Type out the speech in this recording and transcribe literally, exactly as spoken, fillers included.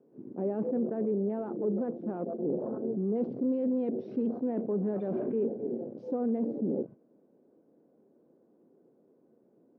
A já jsem tady měla od začátku nesmírně přísné požadavky, co nesmí.